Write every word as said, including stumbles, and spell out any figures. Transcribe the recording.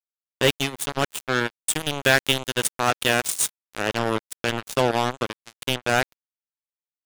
thank you so much for tuning back into this podcast. I know it's been so long, but if you came back,